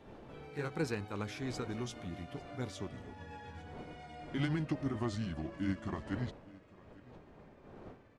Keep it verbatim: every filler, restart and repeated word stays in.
che rappresenta l'ascesa dello spirito verso Dio. Elemento pervasivo e caratteristico